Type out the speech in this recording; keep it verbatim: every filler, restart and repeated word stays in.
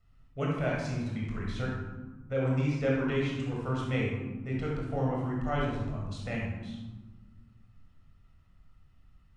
One fact seems to be pretty certain, that when these depredations were first made, they took the form of reprisals upon the Spaniards.